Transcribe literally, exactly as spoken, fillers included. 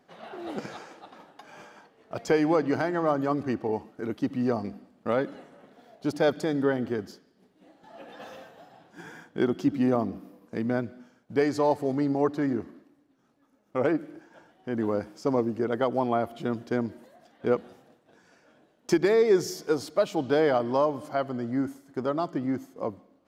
I tell you what, you hang around young people, it'll keep you young, right? Just have ten grandkids. It'll keep you young. Amen. Days off will mean more to you, right? Anyway, some of you get it. I got one laugh, Jim, Tim. Yep. Today is a special day. I love having the youth, because they're not the youth of